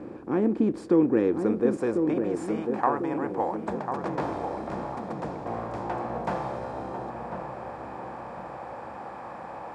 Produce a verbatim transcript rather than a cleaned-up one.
I am Keith Stonegraves, and this is B B C Caribbean Report. Caribbean Report.